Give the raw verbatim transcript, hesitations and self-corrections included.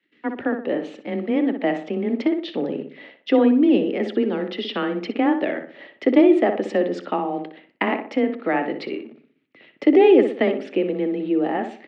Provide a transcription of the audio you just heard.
our purpose and manifesting intentionally. Join me as we learn to shine together. Today's episode is called Active Gratitude. Today is Thanksgiving in the U S